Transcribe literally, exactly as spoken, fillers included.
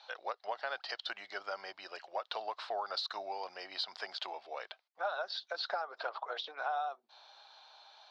What what kind of tips would you give them, maybe like what to look for in a school and maybe some things to avoid? No, that's, that's kind of a tough question. Um,